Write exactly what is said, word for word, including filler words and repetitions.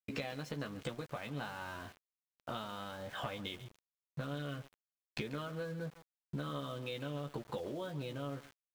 pê ca nó sẽ nằm trong cái khoảng là uh, hoài niệm, nó kiểu nó nó nó, nó nghe nó cũ cũ á, nghe nó